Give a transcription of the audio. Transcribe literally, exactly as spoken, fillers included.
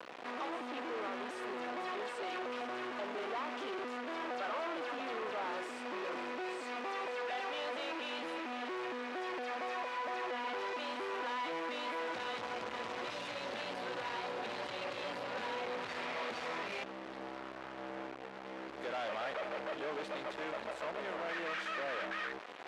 Other people on the street are music, and they like it, but only few of us knows that music is life, is life, is life. Music is life, music is life. G'day mate, you're listening to Insomnia Radio Australia.